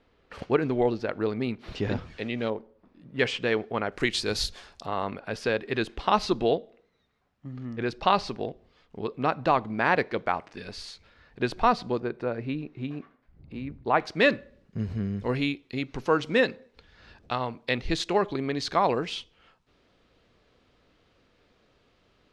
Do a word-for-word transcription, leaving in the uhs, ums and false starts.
what in the world does that really mean? Yeah. And, and you know, yesterday when I preached this, um, I said, it is possible, mm-hmm. it is possible, well, not dogmatic about this, it is possible that uh, he he he likes men, mm-hmm. or he, he prefers men. Um, and historically, many scholars